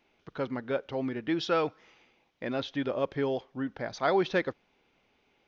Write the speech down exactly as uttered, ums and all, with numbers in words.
because my gut told me to do so. And let's do the uphill root pass. I always take a